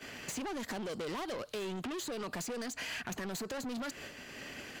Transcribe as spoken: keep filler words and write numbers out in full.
se iba dejando de lado e incluso en ocasiones hasta nosotras mismas